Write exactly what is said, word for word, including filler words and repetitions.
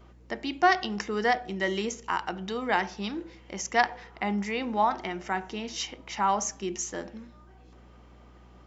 The people included in the list are Abdul Rahim Ishak, Audrey Wong and Franklin Charles Gimson.